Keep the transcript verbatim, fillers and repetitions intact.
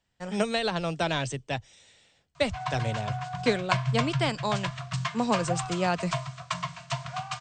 No meillähän on tänään sitten pettäminen. Kyllä. Ja miten on mahdollisesti jääty